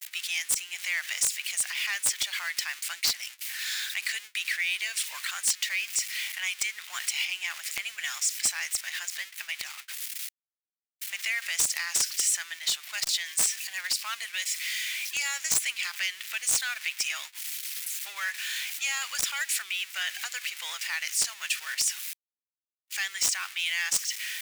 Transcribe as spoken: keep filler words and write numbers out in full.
began seeing a therapist because I had such a hard time functioning. I couldn't be creative or concentrate, and I didn't want to hang out with anyone else besides my husband and my dog. My therapist asked some initial questions, and I responded with, "Yeah, this thing happened, but it's not a big deal." Or, "Yeah, it was hard for me, but other people have had it so much worse." He finally stopped me and asked,